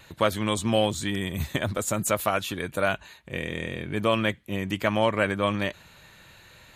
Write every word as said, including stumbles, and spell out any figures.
quasi un'osmosi abbastanza facile tra eh, le donne eh, di Camorra e le donne